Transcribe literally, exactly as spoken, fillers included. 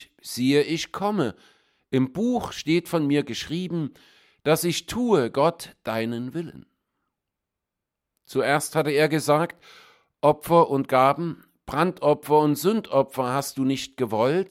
siehe, ich komme. Im Buch steht von mir geschrieben, dass ich tue, Gott, deinen Willen. Zuerst hatte er gesagt, Opfer und Gaben, Brandopfer und Sündopfer hast du nicht gewollt,